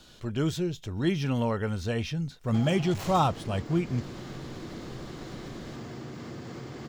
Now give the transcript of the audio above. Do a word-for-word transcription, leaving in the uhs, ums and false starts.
producers to regional organizations, from major crops like wheat and